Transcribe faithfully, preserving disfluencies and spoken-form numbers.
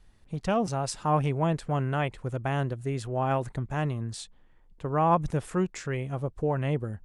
He tells us how he went one night with a band of these wild companions to rob the fruit tree of a poor neighbor,